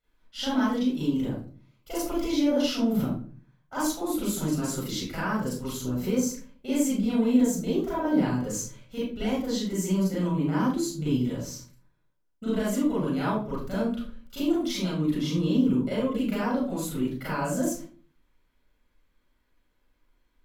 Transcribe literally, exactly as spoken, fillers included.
chamada de eira, que as protegia da chuva. As construções mais sofisticadas, por sua vez, exibiam eiras bem trabalhadas, repletas de desenhos denominados beiras. No Brasil colonial, portanto, quem não tinha muito dinheiro era obrigado a construir casas